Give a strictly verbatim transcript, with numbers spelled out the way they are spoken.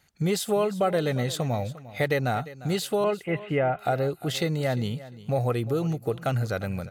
Miss world बादायलायनाय समाव, हेडना miss world Asia आरो अशिनियानि महरैबो मुकुट गानहोजादोंमोन।